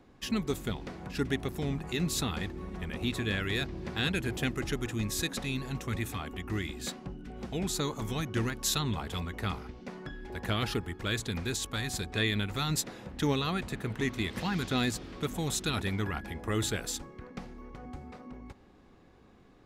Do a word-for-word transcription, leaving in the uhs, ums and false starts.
of the film should be performed inside in a heated area and at a temperature between sixteen and twenty-five degrees. Also, avoid direct sunlight on the car. The car should be placed in this space a day in advance to allow it to completely acclimatize before starting the wrapping process.